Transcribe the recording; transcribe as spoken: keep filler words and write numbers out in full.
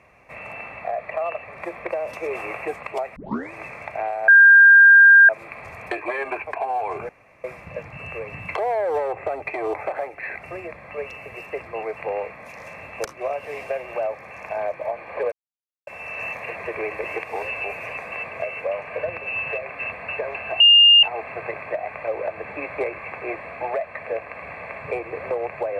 Uh, Carl, I can just about hear you, just like... Uh, um, His name is Paul. Paul, oh, thank you, thanks. Clear screen for your signal report, but you are doing very well um, on two, considering that you're portable as well. So there is Delta Alpha Victor Echo, and the Q T H is Wrexham in North Wales.